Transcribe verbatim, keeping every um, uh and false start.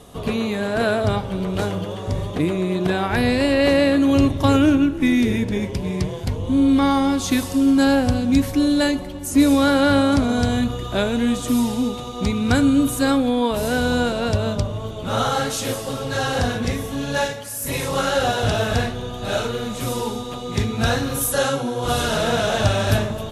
يا أحمد العين والقلب بكي ما عشقنا مثلك سواك أرجو ممن سواك ما عشقنا مثلك سواك أرجو ممن سواك